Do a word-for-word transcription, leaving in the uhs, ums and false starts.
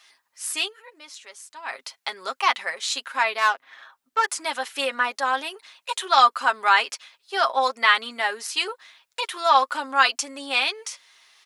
Seeing her mistress start and look at her, she cried out, "But never fear, my darling. It will all come right. Your old Nanny knows you. It will all come right in the end."